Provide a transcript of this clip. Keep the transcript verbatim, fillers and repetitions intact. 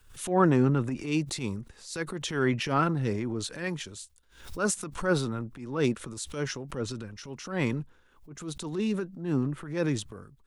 Forenoon of the eighteenth, Secretary John Hay was anxious lest the president be late for the special presidential train, which was to leave at noon for Gettysburg.